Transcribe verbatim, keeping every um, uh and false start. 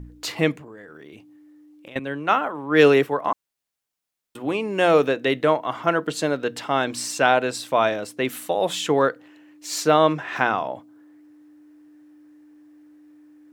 temporary. And they're not really, if we're honest, we know that they don't one hundred percent of the time satisfy us. They fall short somehow.